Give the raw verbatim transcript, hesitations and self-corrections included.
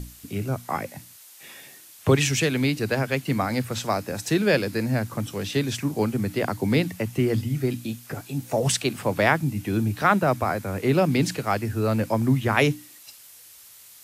eller ej. På de sociale medier, der har rigtig mange forsvaret deres tilvalg af den her kontroversielle slutrunde med det argument, at det alligevel ikke gør en forskel for hverken de døde migrantarbejdere eller menneskerettighederne, om nu jeg